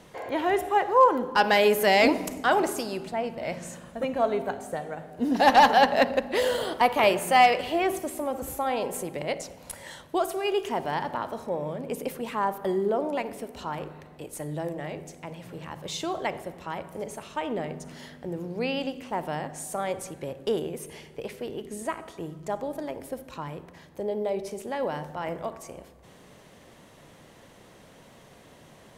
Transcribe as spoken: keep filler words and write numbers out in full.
Your hosepipe horn. Amazing. I want to see you play this. I think I'll leave that to Sarah. Okay, so here's for some of the sciencey bit. What's really clever about the horn is if we have a long length of pipe, it's a low note, and if we have a short length of pipe, then it's a high note. And the really clever sciencey bit is that if we exactly double the length of pipe, then a note is lower by an octave.